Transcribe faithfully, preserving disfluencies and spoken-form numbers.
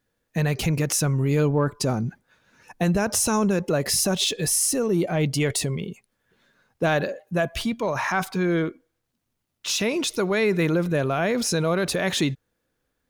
and I can get some real work done. And that sounded like such a silly idea to me, that that people have to change the way they live their lives in order to actually